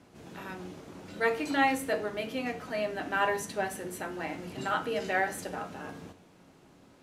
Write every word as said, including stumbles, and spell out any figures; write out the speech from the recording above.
um, recognize that we're making a claim that matters to us in some way, and we cannot be embarrassed about that.